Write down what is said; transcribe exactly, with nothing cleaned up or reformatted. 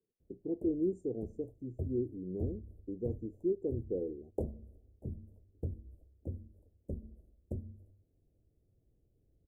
Les contenus seront certifiés ou non, identifiés comme tels.